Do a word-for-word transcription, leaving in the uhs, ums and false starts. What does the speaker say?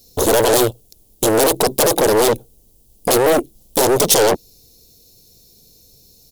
ഭരതനെ ഇങ്ങനെ കുത്തനെ കുറഞ്ഞാൽ നിങ്ങൾ എന്ത് ചെയ്യും?